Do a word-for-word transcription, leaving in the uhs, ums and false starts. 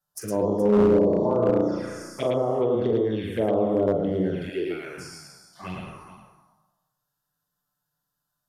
And although uh, I'm not really getting value out of being a vegan, um,